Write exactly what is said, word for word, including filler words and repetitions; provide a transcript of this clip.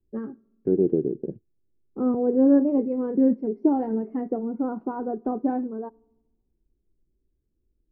嗯，对对对对对。嗯，我觉得那个地方就是挺漂亮的，看小红书上发的照片什么的。